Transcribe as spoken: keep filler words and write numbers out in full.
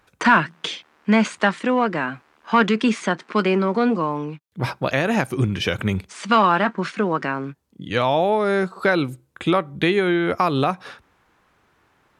Tack. Nästa fråga. Har du kissat på dig någon gång? Va? Vad är det här för undersökning? Svara på frågan. Ja, självklart. Det gör ju alla.